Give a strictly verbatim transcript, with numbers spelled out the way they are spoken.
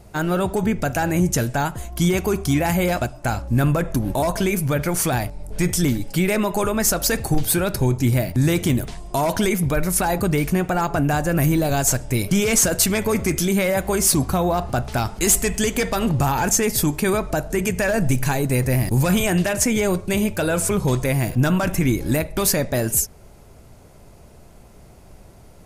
जानवरों को भी पता नहीं चलता कि ये कोई कीड़ा है या पत्ता। नंबर टू, ऑक लीफ बटरफ्लाई। तितली कीड़े मकोड़ों में सबसे खूबसूरत होती है, लेकिन ऑक लीफ बटरफ्लाई को देखने पर आप अंदाजा नहीं लगा सकते कि ये सच में कोई तितली है या कोई सूखा हुआ पत्ता। इस तितली के पंख बाहर से सूखे हुए पत्ते की तरह दिखाई देते हैं, वहीं अंदर से ये उतने ही कलरफुल होते हैं। Number three, लेक्टोसेपेल्स।